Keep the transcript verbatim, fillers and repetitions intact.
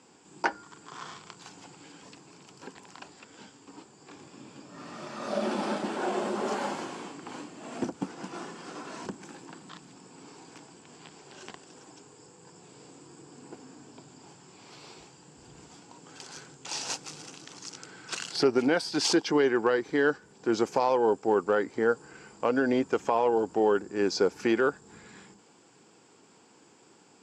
So the nest is situated right here. There's a follower board right here. Underneath the follower board is a feeder.